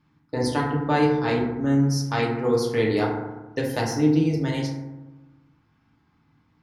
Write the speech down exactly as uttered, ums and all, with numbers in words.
Constructed by Heidmans Hydro Australia, the facility is managed